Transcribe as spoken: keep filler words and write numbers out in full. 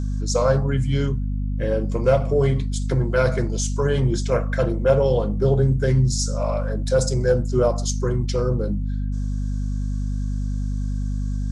design review. And from that point, coming back in the spring, you start cutting metal and building things uh, and testing them throughout the spring term. And